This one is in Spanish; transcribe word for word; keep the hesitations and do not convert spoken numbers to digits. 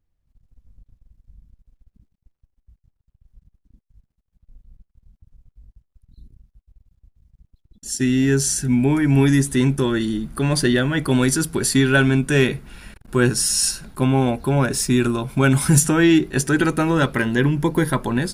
Sí, es muy, muy distinto. ¿Y cómo se llama? Y como dices, pues sí, realmente, pues, ¿cómo, cómo decirlo? Bueno, estoy, estoy tratando de aprender un poco de japonés,